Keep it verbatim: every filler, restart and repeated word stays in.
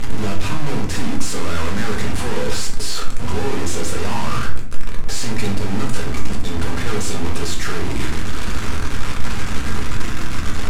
The politics of our American forests, glorious as they are, sink into nothing in comparison with this tree.